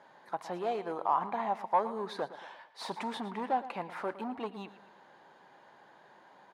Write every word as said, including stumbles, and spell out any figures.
sekretariatet og andre her fra Rådhuset, så du som lytter kan få et indblik i,